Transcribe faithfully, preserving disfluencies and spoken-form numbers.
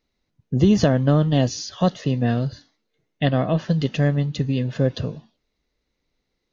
These are known as hot females and are often determined to be infertile.